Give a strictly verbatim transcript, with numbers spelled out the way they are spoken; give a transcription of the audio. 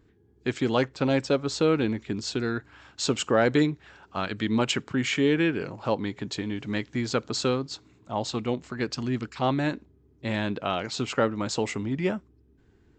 If you liked tonight's episode and consider subscribing, uh, it'd be much appreciated. It'll help me continue to make these episodes. Also, don't forget to leave a comment and uh, subscribe to my social media.